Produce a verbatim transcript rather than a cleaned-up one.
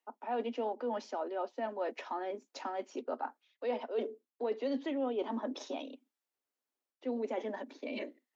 还有那种各种小料，虽然我尝了尝了几个吧，我也我我觉得最重要也他们很便宜，这物价真的很便宜。